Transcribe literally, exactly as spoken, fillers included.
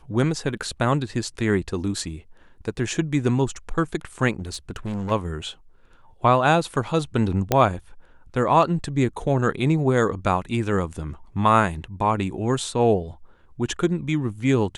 Wemyss had expounded his theory to Lucy that there should be the most perfect frankness between lovers, while as for husband and wife, there oughtn't to be a corner anywhere about either of them, mind, body, or soul, which couldn't be revealed